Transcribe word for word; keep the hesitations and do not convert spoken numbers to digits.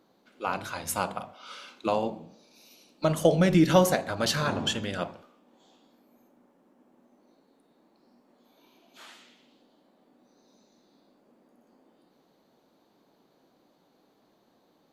ร้านขายสัตว์อ่ะแล้วมันคงไม่ดีเท่าแสงธรรมชาติหรอกใช่ไหมครับ